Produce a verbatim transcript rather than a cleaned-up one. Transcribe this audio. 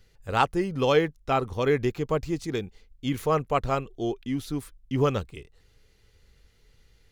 রাতেই লয়েড তার ঘরে ডেকে পাঠিয়েছিলেন ইরফান পাঠান ও ইউসুফ ইউহানাকে